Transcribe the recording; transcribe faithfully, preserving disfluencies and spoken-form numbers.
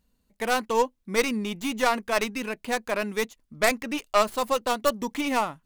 ਹੈਕਰਾਂ ਤੋਂ ਮੇਰੀ ਨਿੱਜੀ ਜਾਣਕਾਰੀ ਦੀ ਰੱਖਿਆ ਕਰਨ ਵਿੱਚ ਬੈਂਕ ਦੀ ਅਸਫ਼ਲਤਾ ਤੋਂ ਦੁਖੀ ਹਾਂ।